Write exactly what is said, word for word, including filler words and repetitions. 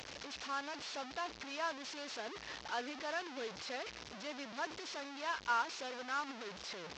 स्थानक सबटा क्रिया विशेषण अधिकरण होइत छै जे विभक्त संज्ञा आ सर्वनाम होइत छै।